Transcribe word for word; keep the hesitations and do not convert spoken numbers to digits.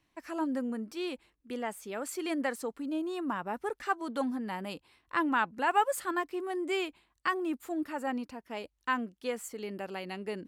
आसा खालामदोंमोन दि बेलासियाव सिलिन्डार सौफैनायनि माबाफोर खाबु दं होन्नानै। आं माब्लाबाबो सानाखैमोन दि आंनि फुं खाजानि थाखाय आं गेस सिलिन्डार लायनांगोन।